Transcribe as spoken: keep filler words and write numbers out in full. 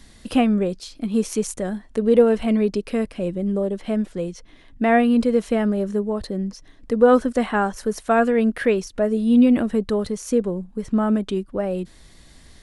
He became rich, and his sister, the widow of Henry de Kirkhaven, Lord of Hemfleet, marrying into the family of the Wottons, the wealth of the house was farther increased by the union of her daughter Sybil with Marmaduke Wade.